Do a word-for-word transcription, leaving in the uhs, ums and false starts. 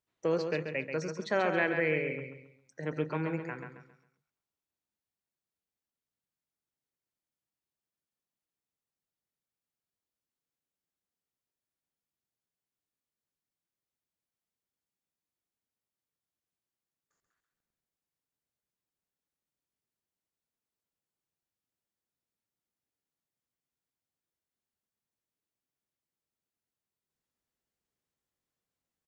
Todo es perfecto. ¿Has escuchado hablar de, de República Dominicana?